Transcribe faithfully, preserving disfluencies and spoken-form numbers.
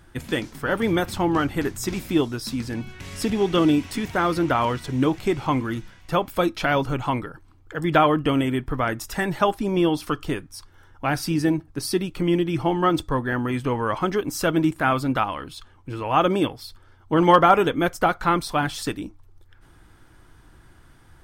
You think, for every Mets home run hit at Citi Field this season, Citi will donate two thousand dollars to No Kid Hungry to help fight childhood hunger. Every dollar donated provides ten healthy meals for kids. Last season, the Citi Community Home Runs program raised over one hundred seventy thousand dollars, which is a lot of meals. Learn more about it at Mets dot com slash Citi.